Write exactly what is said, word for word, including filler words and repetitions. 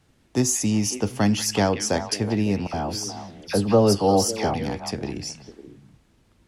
This sees the French Scouts' activity in Laos, as well as all Scouting activities.